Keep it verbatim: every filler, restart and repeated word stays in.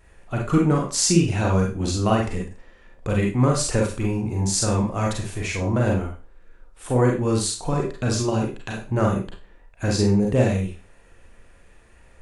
I could not see how it was lighted, but it must have been in some artificial manner, for it was quite as light at night as in the day.